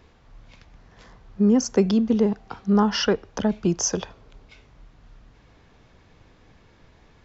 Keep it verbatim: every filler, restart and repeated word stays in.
место гибели наши тропицель